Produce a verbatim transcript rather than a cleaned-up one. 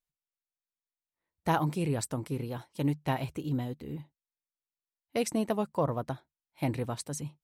Tää on kirjaston kirja ja nyt tää ehti imeytyy. Eiks niitä voi korvata, Henri vastasi.